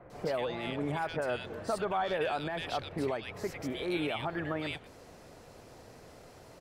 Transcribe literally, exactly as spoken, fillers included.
tail end. When you have to subdivide a, a mesh up to like sixty, eighty, a hundred million